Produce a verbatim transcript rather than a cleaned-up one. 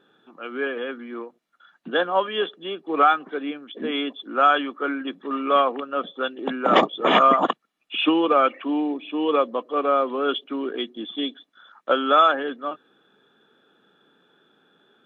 where have you? Then obviously Quran Kareem states, La yukallifullahu nafsan illa wus'aha. Surah two, Surah Baqarah, verse two eighty-six. Allah has not